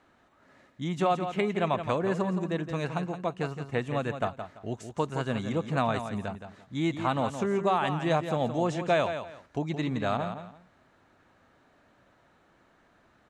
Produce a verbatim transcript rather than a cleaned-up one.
이 조합이 K드라마 별에서 온 그대를 통해서 한국 밖에서도 대중화됐다. 옥스퍼드 사전에 이렇게 나와 있습니다. 이 단어 술과 안주의 합성어 무엇일까요? 보기 드립니다.